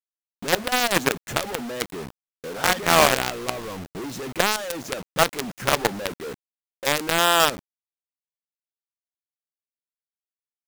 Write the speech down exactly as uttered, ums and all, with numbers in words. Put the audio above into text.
That guy is a troublemaker. And I know it, I love him. He's a guy who's a fucking troublemaker. And, uh,